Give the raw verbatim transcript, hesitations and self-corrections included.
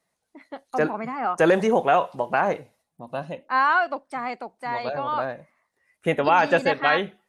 จะบอกไม่ได้หรอจะเล่มที่หกแล้วบอกได้บอกได้อ้าวตกใจตกใจก็เพียงแต่ว่าจะเสร็จไหม